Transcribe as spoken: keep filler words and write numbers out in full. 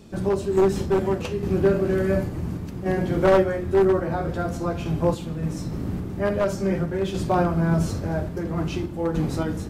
Post-release is a bit more cheap in the deadwood area, and to evaluate third-order habitat selection post-release, and estimate herbaceous biomass at bighorn sheep foraging sites.